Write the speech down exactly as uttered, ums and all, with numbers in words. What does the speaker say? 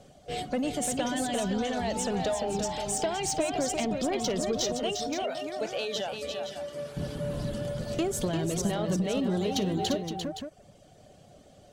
Beneath a skyline of minarets and domes, skyscrapers and bridges which link Europe with Asia. Islam is now the main religion in Turkey.